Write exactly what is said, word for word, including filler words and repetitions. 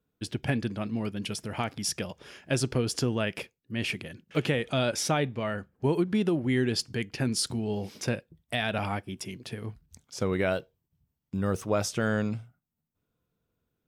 is dependent on more than just their hockey skill, as opposed to like Michigan. Okay, uh, sidebar. What would be the weirdest Big Ten school to add a hockey team to? So we got Northwestern,